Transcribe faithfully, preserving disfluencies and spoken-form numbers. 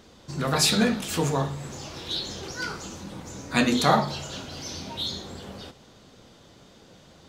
Le rationnel qu'il faut voir. Un état